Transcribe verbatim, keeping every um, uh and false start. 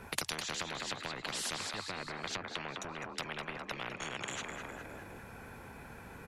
töissä samassa paikassa ja päädyimme sattuman kuljettamina viettämään yön.